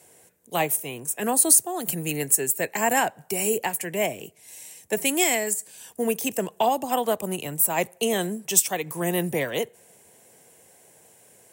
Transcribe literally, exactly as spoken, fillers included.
life things and also small inconveniences that add up day after day. The thing is, when we keep them all bottled up on the inside and just try to grin and bear it,